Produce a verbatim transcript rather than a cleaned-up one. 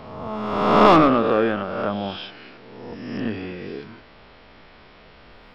No, no, todavía no, vamos.